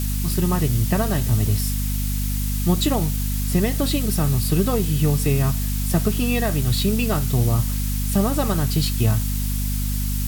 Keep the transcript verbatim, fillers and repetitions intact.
をするまでに至らないためです。もちろん、セメントシングさんの鋭い批評性や作品選びの審美眼等は様々な知識や